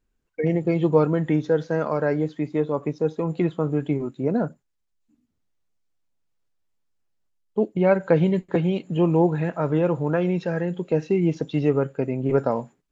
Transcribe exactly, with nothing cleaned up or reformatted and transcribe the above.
कहीं ना कहीं जो गवर्नमेंट टीचर्स हैं और I S P C S officers हैं उनकी रिस्पॉन्सिबिलिटी होती है ना। तो यार कहीं ना कहीं जो लोग हैं अवेयर होना ही नहीं चाह रहे हैं, तो कैसे ये सब चीजें वर्क करेंगी बताओ।